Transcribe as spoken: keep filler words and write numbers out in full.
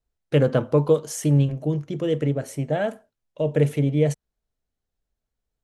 pero tampoco sin ningún tipo de privacidad, o preferirías...